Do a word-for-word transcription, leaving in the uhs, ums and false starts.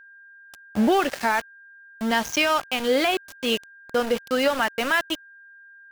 Burckhardt nació en Leipzig, donde estudió matemáticas